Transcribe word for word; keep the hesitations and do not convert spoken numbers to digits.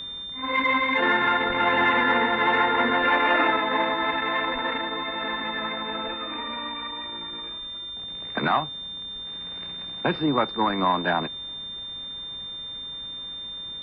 And now, let's see what's going on down